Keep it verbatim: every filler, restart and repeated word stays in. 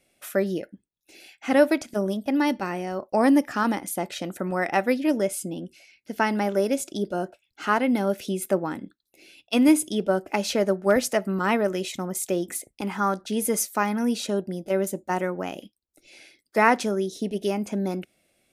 for you. Head over to the link in my bio or in the comment section from wherever you're listening to find my latest ebook, How to Know If He's the One. In this ebook, I share the worst of my relational mistakes and how Jesus finally showed me there was a better way. Gradually, he began to mend